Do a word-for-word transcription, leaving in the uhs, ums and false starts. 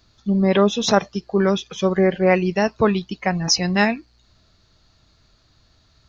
Numerosos artículos sobre realidad política nacional.